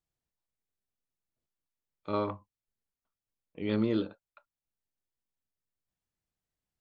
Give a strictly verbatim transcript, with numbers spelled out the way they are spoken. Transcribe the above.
اه، جميلة.